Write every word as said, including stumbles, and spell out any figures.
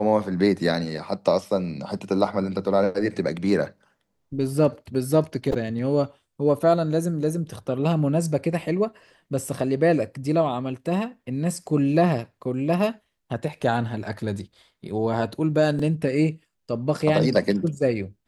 ماما في البيت يعني، حتى اصلا حته اللحمه اللي انت بتقول عليها دي بتبقى كبيره. بالظبط بالظبط كده يعني. هو هو فعلا لازم لازم تختار لها مناسبة كده حلوة. بس خلي بالك دي لو عملتها الناس كلها كلها هتحكي عنها الأكلة دي، وهتقول بقى ان انت ايه، طباخ قطع يعني ايدك انت. مظبوط زيه.